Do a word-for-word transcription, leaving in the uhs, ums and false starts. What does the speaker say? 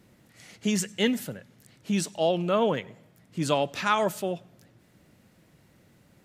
He's infinite. He's all-knowing. He's all-powerful.